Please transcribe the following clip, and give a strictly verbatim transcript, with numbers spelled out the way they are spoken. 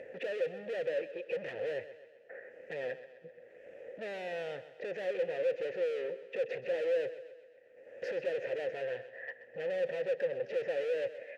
在原料的研讨会，呃，那就在研讨会结束，就请教一位世家的材料商啊，然后他就跟我们介绍一位